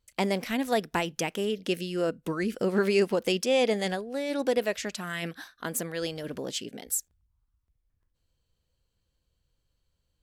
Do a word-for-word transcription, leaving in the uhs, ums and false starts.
and then kind of like by decade, give you a brief overview of what they did and then a little bit of extra time on some really notable achievements.